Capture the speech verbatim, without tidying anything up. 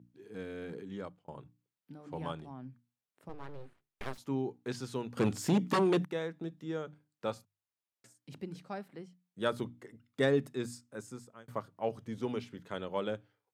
äh, Eliapron. No, for money. For money. Hast du, ist es so ein Prinzipding mit Geld mit dir, dass ich bin nicht käuflich? Ja, so Geld ist, es ist einfach, auch die Summe spielt keine Rolle.